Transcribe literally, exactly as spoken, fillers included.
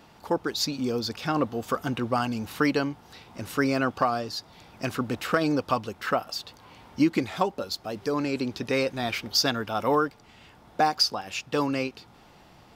corporate C E Os accountable for undermining freedom and free enterprise and for betraying the public trust. You can help us by donating today at national center dot org backslash donate.